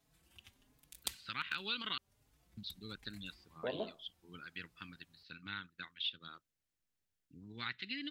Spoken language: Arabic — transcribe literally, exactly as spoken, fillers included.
الصراحة أول مرة صندوق التنمية الصغيرة وصفه الأمير محمد بن سلمان بدعم الشباب، وأعتقد إنه